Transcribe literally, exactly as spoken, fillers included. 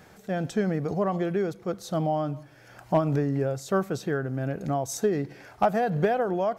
thin to me, but what I'm going to do is put some on on the uh, surface here in a minute, and I'll see. I've had better luck